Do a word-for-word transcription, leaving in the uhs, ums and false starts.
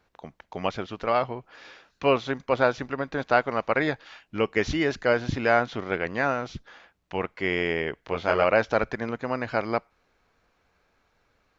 cómo, cómo hacer su trabajo, pues, sim- o sea, simplemente me estaba con la parrilla. Lo que sí es que a veces sí le dan sus regañadas, porque pues a la hora de estar teniendo que manejar la